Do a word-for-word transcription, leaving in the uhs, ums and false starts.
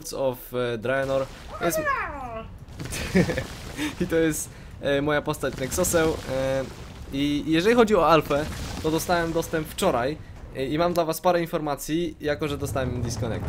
of e, Draenor jest... I to jest e, moja postać Nexoseł. E, I jeżeli chodzi o alfę, to dostałem dostęp wczoraj e, i mam dla was parę informacji, jako że dostałem Disconnect.